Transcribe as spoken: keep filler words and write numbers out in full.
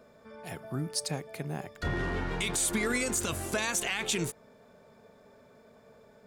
at Roots Tech Connect. Experience the fast action